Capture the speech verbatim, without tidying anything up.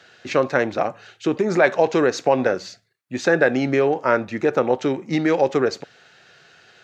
times are. So things like autoresponders. You send an email and you get an auto email autoresponder.